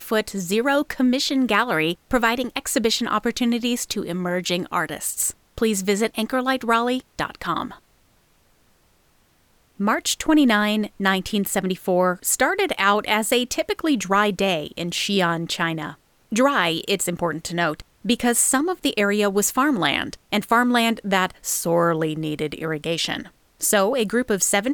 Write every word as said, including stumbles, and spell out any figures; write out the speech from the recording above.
foot zero-commission gallery, providing exhibition opportunities to emerging artists. Please visit anchor light raleigh dot com. March twenty-ninth, nineteen seventy-four started out as a typically dry day in Xi'an, China. Dry, it's important to note, because some of the area was farmland, and farmland that sorely needed irrigation. So a group of seven